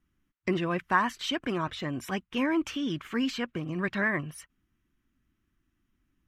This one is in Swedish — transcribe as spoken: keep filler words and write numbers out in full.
Enjoy fast shipping options like guaranteed free shipping and returns.